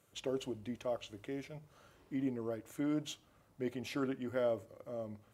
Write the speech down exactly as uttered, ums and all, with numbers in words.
starts with detoxification, eating the right foods, making sure that you have um,